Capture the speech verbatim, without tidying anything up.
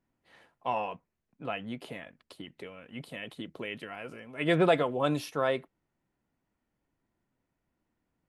Oh, like you can't keep doing you can't keep plagiarizing. Like is it like a one strike